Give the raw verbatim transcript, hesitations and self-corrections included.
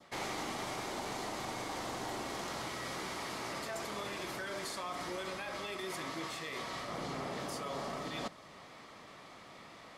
Testimony to fairly soft wood, and that blade is in good shape. So